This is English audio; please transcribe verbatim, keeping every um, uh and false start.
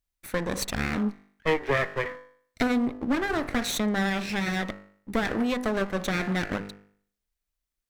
for this job. Exactly. And one other question that I had that we at the Local Job Network